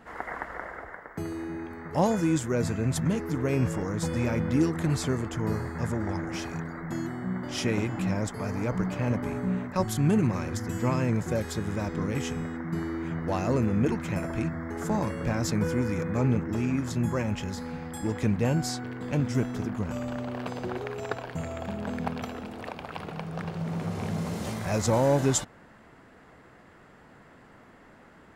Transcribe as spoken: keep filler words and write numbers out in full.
All these residents make the rainforest the ideal conservator of a watershed. Shade cast by the upper canopy helps minimize the drying effects of evaporation, while in the middle canopy, fog passing through the abundant leaves and branches will condense and drip to the ground. As all this